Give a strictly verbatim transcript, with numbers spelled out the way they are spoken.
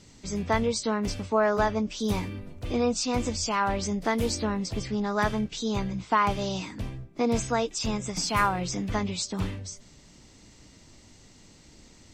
and thunderstorms before eleven p m, then a chance of showers and thunderstorms between eleven p m and five a m, then a slight chance of showers and thunderstorms.